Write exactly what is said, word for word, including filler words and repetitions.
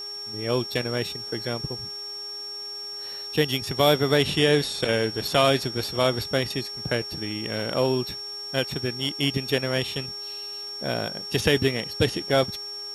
in the old generation, for example. Changing survivor ratios, so the size of the survivor spaces compared to the uh, old, uh, to the Eden generation. Uh, disabling explicit garbage